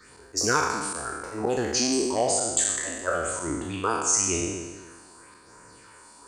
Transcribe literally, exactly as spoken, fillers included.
is not confirmed, and whether Genie also took an edible fruit we might see a